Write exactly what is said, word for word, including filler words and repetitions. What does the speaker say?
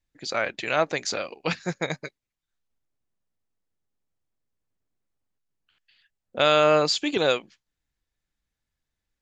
Because I do not think so. Uh, speaking of